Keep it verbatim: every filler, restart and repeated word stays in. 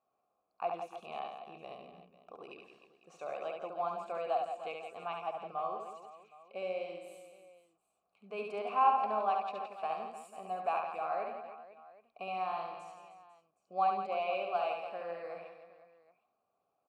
I just can't even believe the story. Like, the one story that sticks in my head the most is they did have an electric fence in their backyard, and one day, like, her